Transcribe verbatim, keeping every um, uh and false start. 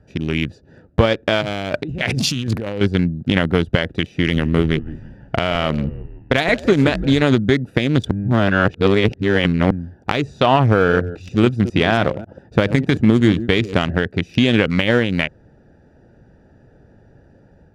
she leaves. But uh, yeah, she just goes and, you know, goes back to shooting her movie. Um, but I actually met, you know, the big famous runner, Celia Hiram. I saw her. She lives in Seattle. So I think this movie was based on her because she ended up marrying that